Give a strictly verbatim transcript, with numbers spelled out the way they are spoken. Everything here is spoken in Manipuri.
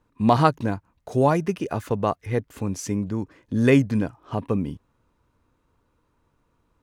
ꯃꯍꯥꯛꯅ ꯈ꯭ꯋꯥꯏꯗꯒꯤ ꯑꯐꯕ ꯍꯦꯗꯐꯣꯟꯁꯤꯡꯗꯨ ꯂꯩꯗꯨꯅ ꯍꯥꯞꯄꯝꯃꯤ꯫